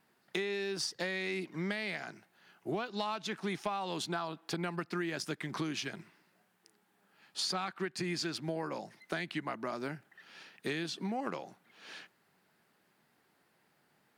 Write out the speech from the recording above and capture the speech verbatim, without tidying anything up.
is a man. What logically follows now to number three as the conclusion? Socrates is mortal. Thank you, my brother. Is mortal.